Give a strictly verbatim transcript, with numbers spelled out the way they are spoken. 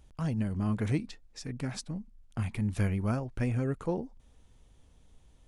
"I know Marguerite," said Gaston. "I can very well pay her a call."